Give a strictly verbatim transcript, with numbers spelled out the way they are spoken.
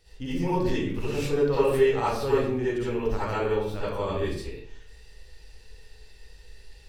ইতিমধ্যেই প্রশাসনের তরফে আশ্রয়হীনদের জন্য থাকার ব্যবস্থা করা হয়েছে।